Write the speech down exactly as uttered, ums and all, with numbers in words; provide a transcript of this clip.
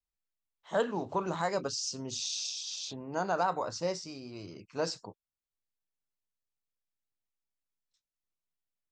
حلو وكل حاجة، بس مش إن أنا ألعبه أساسي كلاسيكو.